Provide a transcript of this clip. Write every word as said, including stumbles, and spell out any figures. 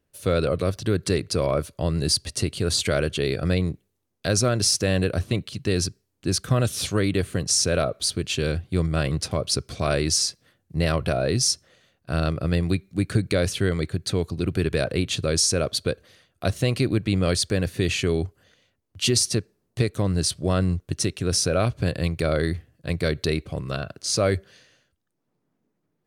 further. I'd love to do a deep dive on this particular strategy. I mean, as I understand it, I think there's there's kind of three different setups which are your main types of plays nowadays. Um, I mean, we, we could go through and we could talk a little bit about each of those setups, but I think it would be most beneficial just to pick on this one particular setup and, and go and go deep on that. So